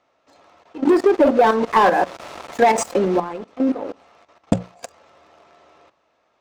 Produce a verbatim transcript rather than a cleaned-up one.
It was with a young Arab, dressed in white and gold.